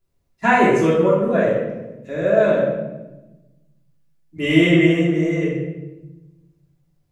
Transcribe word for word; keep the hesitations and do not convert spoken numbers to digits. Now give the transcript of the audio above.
ใช่สวดมนต์ด้วยเออมีมีมี